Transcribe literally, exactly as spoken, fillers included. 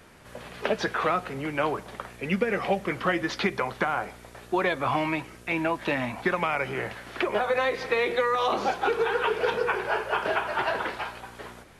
That's a crock, and you know it. And you better hope and pray this kid don't die. Whatever, homie. Ain't no thing. Get him out of here. Come on. Have a nice day, girls.